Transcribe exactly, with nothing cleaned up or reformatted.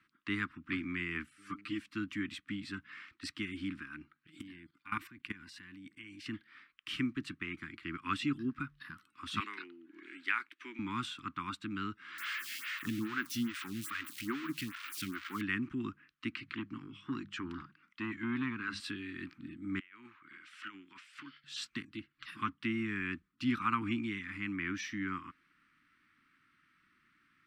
det her problem med forgiftede dyr, de spiser, det sker i hele verden. I Afrika og særligt i Asien, kæmpe tilbagegang i gribe. Også i Europa. Ja. Og så er der jo jagt på dem også, og der er også det med, at nogle af de former for antibiotika, som vi får i landbruget, det kan gribene overhovedet ikke tåle. Det ødelægger deres øh, maveflora fuldstændig. Og det, øh, de er ret afhængige af at have en mavesyre.